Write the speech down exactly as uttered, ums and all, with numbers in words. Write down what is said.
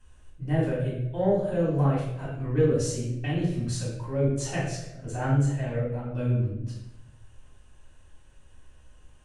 Never in all her life had Marilla seen anything so grotesque as Anne's hair at that moment.